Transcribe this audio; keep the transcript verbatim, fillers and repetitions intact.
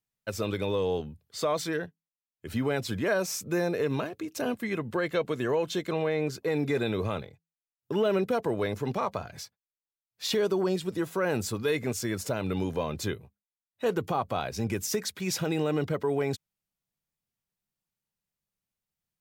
Something a little saucier? If you answered yes, then it might be time for you to break up with your old chicken wings and get a new honey. Lemon pepper wing from Popeyes. Share the wings with your friends so they can see it's time to move on too. Head to Popeyes and get six-piece honey lemon pepper wings